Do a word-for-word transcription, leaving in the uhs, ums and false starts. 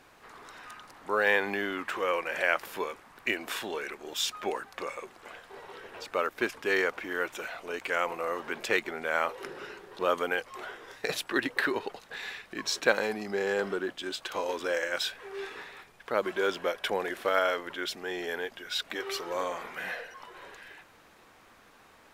Brand new twelve and a half foot inflatable sport boat. It's about our fifth day up here at the Lake Almanor. We've been taking it out, loving it. It's pretty cool. It's tiny, man, but it just hauls ass. It probably does about twenty-five with just me, and it just skips along, man.